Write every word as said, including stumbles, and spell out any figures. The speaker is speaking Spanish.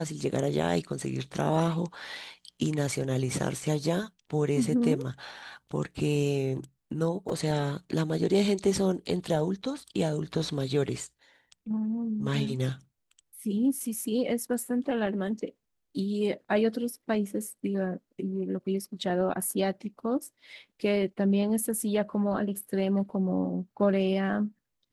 fácil llegar allá y conseguir trabajo y nacionalizarse allá por ese Ujú. tema, porque no, o sea, la mayoría de gente son entre adultos y adultos mayores, Ah, mira. imagina. Sí, sí, sí, es bastante alarmante. Y hay otros países, digo, y lo que yo he escuchado, asiáticos, que también es así ya como al extremo, como Corea.